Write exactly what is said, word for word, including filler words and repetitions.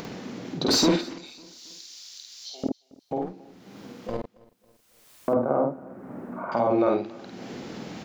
Joseph, Hanan.